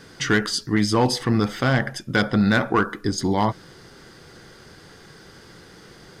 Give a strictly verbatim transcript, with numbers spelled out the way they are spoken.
matrix results from the fact that the network is locked.